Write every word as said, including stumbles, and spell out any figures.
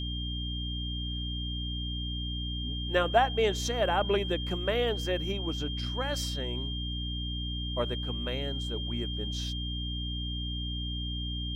Now, that being said, I believe the commands that he was addressing are the commands that we have been studying.